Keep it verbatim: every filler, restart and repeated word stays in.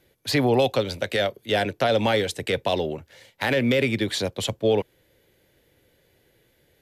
sivuun loukkaantumisen takia jäänyt Tyler Myers tekee paluun. Hänen merkityksensä tuossa puolustuksessa